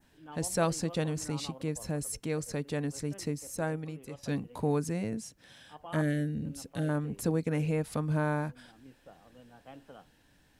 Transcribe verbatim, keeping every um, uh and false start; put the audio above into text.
herself so generously. She gives her skill so generously to so many different causes. And um, so we're going to hear from her